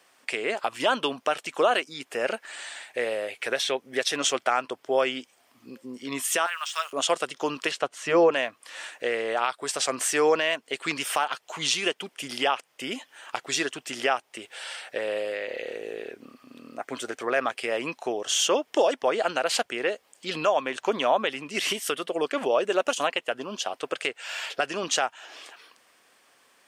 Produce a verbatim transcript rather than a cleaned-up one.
che, avviando un particolare iter, eh, che adesso vi accenno soltanto, puoi iniziare una, una sorta di contestazione eh, a questa sanzione e quindi far acquisire tutti gli atti, acquisire tutti gli atti eh, appunto del problema che è in corso, puoi poi andare a sapere il nome, il cognome, l'indirizzo, tutto quello che vuoi della persona che ti ha denunciato, perché la denuncia